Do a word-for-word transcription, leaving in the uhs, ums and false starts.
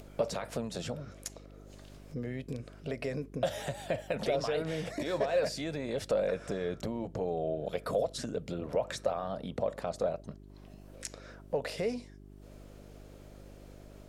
Og tak for invitationen. Myten, legenden. det, er mig, det er jo mig, der siger det efter, at øh, du på rekordtid er blevet rockstar i podcastverdenen. Okay.